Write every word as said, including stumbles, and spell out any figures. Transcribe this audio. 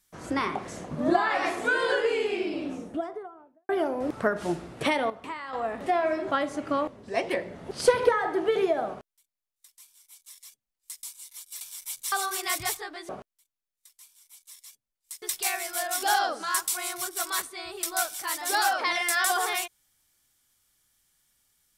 Snacks. Like smoothies. Blended on our very own. Purple. Pedal. Power. Third. Bicycle. Blender. Check out the video. Follow me now, dressed up as a scary little ghost. My friend was on my scene. He looked kinda low. Had an elbow hang.